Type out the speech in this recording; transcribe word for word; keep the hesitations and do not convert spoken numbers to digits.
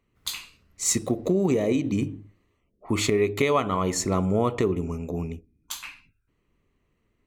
Sikukuu ya Idi husherekewa na Waislamu wote ulimwenguni.